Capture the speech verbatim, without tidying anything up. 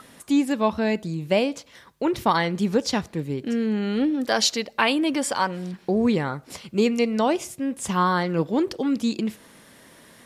Diese Woche die Welt und vor allem die Wirtschaft bewegt. Mm, da steht einiges an. Oh ja, neben den neuesten Zahlen rund um die Inflation